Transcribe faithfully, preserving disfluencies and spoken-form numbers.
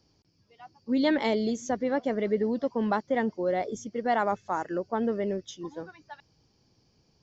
William Ellis sapeva che avrebbe dovuto combattere ancora e si preparava a farlo, quando venne ucciso.